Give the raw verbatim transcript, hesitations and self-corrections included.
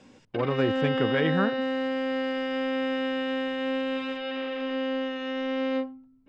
What do they think of Ahern?